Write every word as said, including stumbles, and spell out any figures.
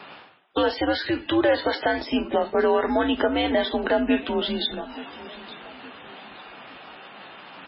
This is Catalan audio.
La seva escriptura és bastant simple, però harmònicament és d'un gran virtuosisme.